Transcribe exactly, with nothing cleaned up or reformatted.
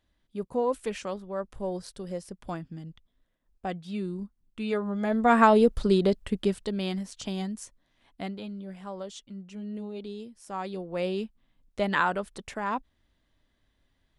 Your co-officials were opposed to his appointment. But you, do you remember how you pleaded to give the man his chance, and in your hellish ingenuity saw your way then out of the trap?